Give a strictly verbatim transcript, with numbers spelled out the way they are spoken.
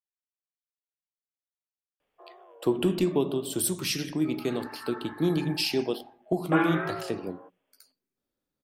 Төвдүүдийг бодвол сүсэг бишрэлгүй гэдгээ нотолдог тэдний нэгэн жишээ бол Хөх нурын тахилга юм.